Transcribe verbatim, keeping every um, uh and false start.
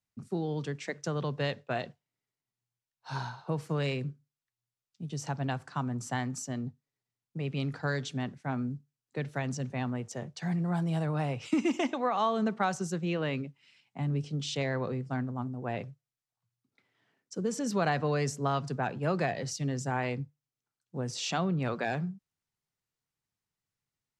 fooled or tricked a little bit, but hopefully you just have enough common sense and maybe encouragement from good friends and family to turn and run the other way. We're all in the process of healing, and we can share what we've learned along the way. So this is what I've always loved about yoga. As soon as I was shown yoga,